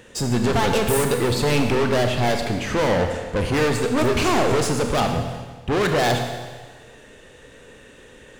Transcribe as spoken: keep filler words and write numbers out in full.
This is the difference. You're saying DoorDash has control, but here's the, this, this is the problem. DoorDash